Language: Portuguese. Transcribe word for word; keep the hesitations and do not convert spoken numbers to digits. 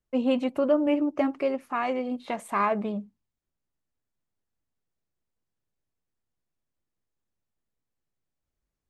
E rir de tudo ao mesmo tempo que ele faz, a gente já sabe.